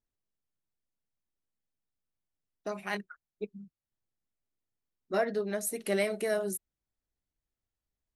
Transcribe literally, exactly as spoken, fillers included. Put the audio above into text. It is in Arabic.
طب حلو. برضه بنفس الكلام كده.